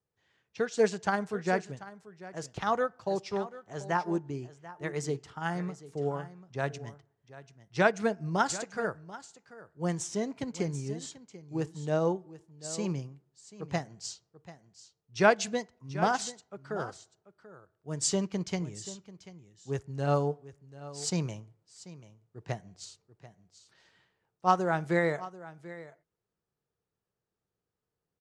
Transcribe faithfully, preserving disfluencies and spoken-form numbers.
Church, there's a time for judgment. As countercultural as that would be, there is a time for judgment. Judgment must occur when sin continues with no seeming repentance. Judgment must occur when sin continues with no seeming repentance. Father, I'm very